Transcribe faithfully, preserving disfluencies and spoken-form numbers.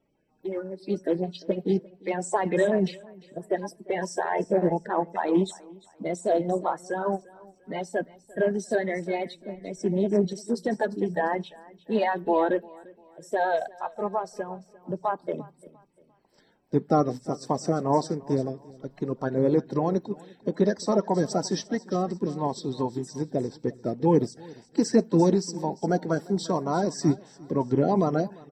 Eu repito, a gente tem que pensar grande, nós temos que pensar e colocar o país nessa inovação, nessa transição energética, nesse nível de sustentabilidade, e é agora essa aprovação do patente. Deputada, a satisfação é nossa em tê-la aqui no painel eletrônico. Eu queria que a senhora começasse explicando para os nossos ouvintes e telespectadores que setores, como é que vai funcionar esse programa, né?